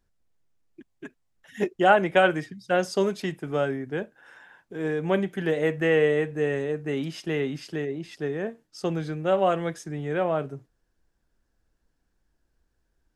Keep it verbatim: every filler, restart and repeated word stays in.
Yani kardeşim sen sonuç itibariyle e, manipüle ede ede ede işleye işleye işleye sonucunda varmak istediğin yere vardın.